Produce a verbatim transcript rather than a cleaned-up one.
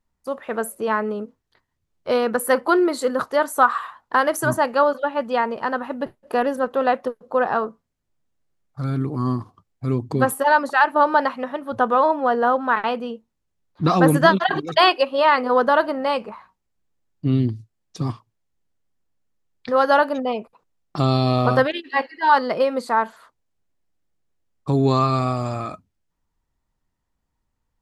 الصبح بس يعني. إيه بس يكون مش الاختيار صح. انا نفسي مثلا اتجوز واحد، يعني انا بحب الكاريزما بتوع لعيبه الكوره قوي. حلو اه. حلو الكورة. بس انا مش عارفه هما نحنحين في طبعهم ولا هما عادي. لا هو بس ده الناس راجل للأسف. ناجح، يعني هو ده راجل ناجح. امم صح. هو ده راجل ناجح. آه. وطبيعي يبقى كده ولا ايه؟ مش عارفه. هو